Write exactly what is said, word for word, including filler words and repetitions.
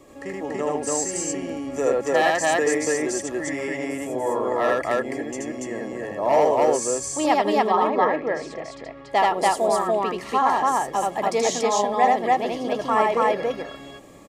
People don't see the tax base that it's creating for our community and, and all, all of us. We have, we have a library district that was, that was formed because of additional revenue, making the pie bigger.